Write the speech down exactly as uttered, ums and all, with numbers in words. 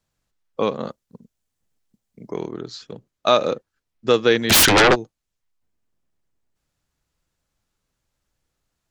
Oh, não vou ver esse filme. Ah, da Danish Girl.